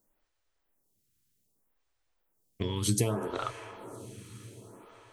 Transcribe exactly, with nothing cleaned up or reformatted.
哦，是这样子的啊。